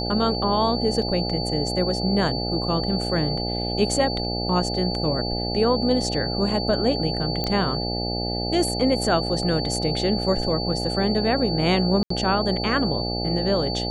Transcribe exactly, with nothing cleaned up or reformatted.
Among all his acquaintances, there was none who called him friend, except Austin Thorpe, the old minister who had but lately come to town. This in itself was no distinction, for Thorpe was the friend of every man, woman, child, and animal in the village.